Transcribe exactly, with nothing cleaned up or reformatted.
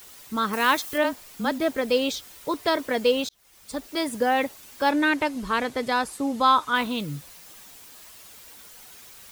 महाराष्ट्र, मध्य प्रदेश, उत्तर प्रदेश, छत्तीसगढ़, कर्नाटक भारत जा सूबा आहिनि।